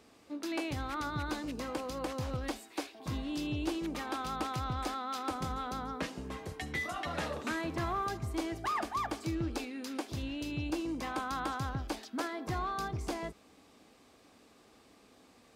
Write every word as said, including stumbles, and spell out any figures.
Cumpleaños, Kinga. My dog says to you, Kinga. My dog says